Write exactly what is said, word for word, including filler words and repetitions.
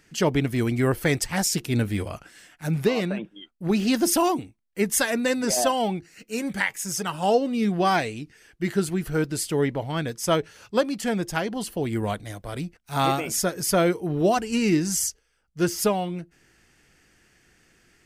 job interviewing. You're a fantastic interviewer. And then oh, we hear the song. It's and then the yeah. song impacts us in a whole new way because we've heard the story behind it. So let me turn the tables for you right now, buddy. Uh, so, so what is the song